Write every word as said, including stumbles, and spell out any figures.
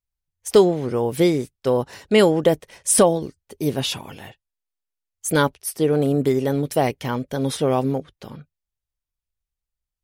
Stor och vit och med ordet sålt i versaler. Snabbt styr hon in bilen mot vägkanten och slår av motorn.